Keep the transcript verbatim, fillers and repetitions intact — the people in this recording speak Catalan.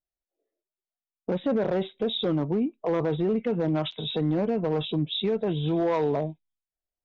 Les seves restes són avui a la basílica de Nostra Senyora de l'Assumpció de Zwolle.